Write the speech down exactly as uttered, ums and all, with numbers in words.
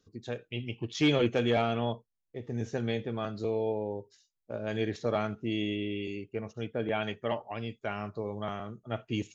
cioè, mi, mi cucino l'italiano e tendenzialmente mangio eh, nei ristoranti che non sono italiani, però ogni tanto una, una pizza